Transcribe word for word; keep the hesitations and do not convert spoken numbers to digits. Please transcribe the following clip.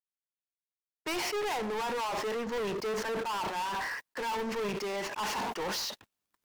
Beth yw'r enw a roddir i fwydydd fel bara, grawnfwydydd a thatws?